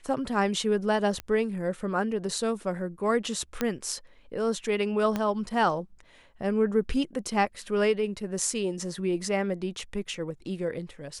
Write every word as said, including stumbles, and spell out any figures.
Sometimes she would let us bring her from under the sofa her gorgeous prints, illustrating Wilhelm Tell, and would repeat the text relating to the scenes as we examined each picture with eager interest.